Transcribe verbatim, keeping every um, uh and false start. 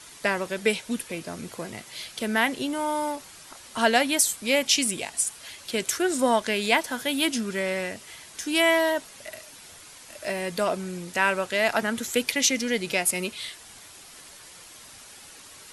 در واقع بهبود پیدا میکنه که من اینو حالا یه, یه چیزی است که توی واقعیت آخه یه جوره، توی در واقع آدم تو فکرش یه جوره دیگه است. یعنی